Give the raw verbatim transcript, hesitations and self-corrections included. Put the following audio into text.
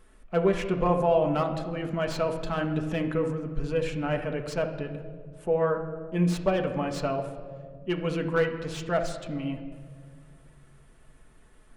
I wished above all not to leave myself time to think over the position I had accepted, for, in spite of myself, it was a great distress to me.